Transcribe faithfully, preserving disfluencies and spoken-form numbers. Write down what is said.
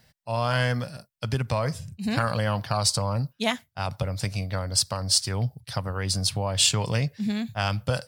I'm a bit of both. Mm-hmm. Currently I'm cast iron. Yeah. Uh, but I'm thinking of going to spun still. We'll cover reasons why shortly. Mm-hmm. Um, but